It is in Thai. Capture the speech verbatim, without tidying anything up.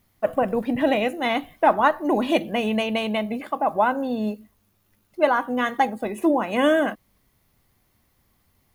เปิดเปิดดู Pinterest ไหมแบบว่าหนูเห็นในในในในที่เขาแบบว่ามีเวลางานแต่งสวยๆอ่ะ